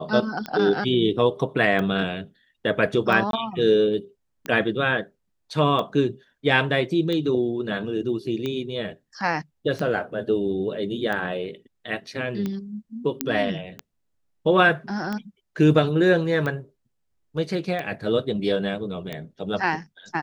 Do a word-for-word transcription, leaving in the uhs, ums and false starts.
เออก็เออเออคือที่เขาเขาแปลมาแต่ปัจจุอ๋อบันนี้คือกลายเป็นว่าชอบคือยามใดที่ไม่ดูหนังหรือดูซีรีส์เนี่ยค่ะจะสลับมาดูไอ้นิยายแอคชั่นอืมพวกแปล อืมเพราะว่าเออเออคือบางเรื่องเนี่ยมันไม่ใช่แค่อรรถรสอย่างเดียวนะคุณออมแอมสำหรับค่ะผมนะ